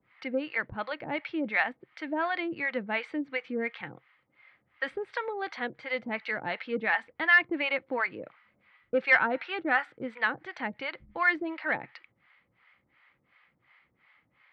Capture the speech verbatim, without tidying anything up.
Activate your public I P address to validate your devices with your account. The system will attempt to detect your I P address and activate it for you. If your I P address is not detected or is incorrect,